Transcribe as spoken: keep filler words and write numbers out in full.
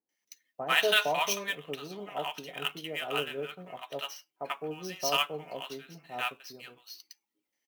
Weitere Forschungen untersuchen auch die antivirale Wirkung auf das Kaposi-Vakuum-Auslesen-Herpesvirus.